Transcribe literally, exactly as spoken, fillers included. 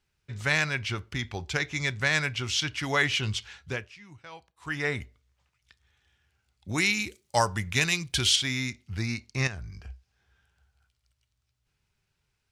advantage of people, taking advantage of situations that you help create. We are beginning to see the end